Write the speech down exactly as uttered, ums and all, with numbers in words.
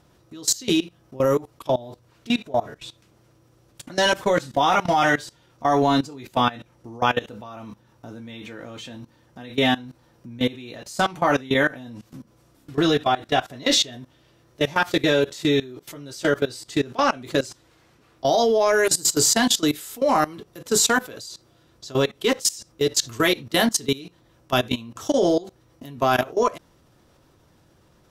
you'll see what are called deep waters. And then, of course, bottom waters are ones that we find right at the bottom of the major ocean. And again, maybe at some part of the year, and really by definition, they have to go to from the surface to the bottom, because all water is essentially formed at the surface. So it gets its great density by being cold and by oil.